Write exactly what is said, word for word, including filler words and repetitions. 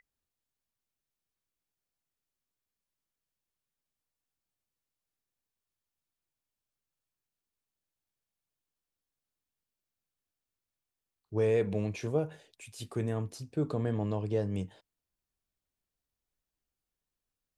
Ouais, bon, tu vois, tu t'y connais un petit peu quand même en organes, mais